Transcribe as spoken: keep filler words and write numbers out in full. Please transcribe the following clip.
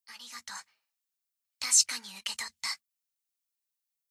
ありがとう。確かに受け取った。